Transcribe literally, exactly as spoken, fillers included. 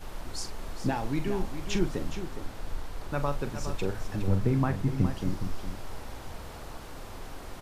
Now we do two things about the visitor and what they might be thinking.